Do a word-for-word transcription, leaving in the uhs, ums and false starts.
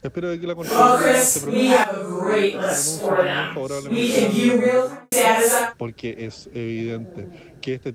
Espero que la porque es evidente que este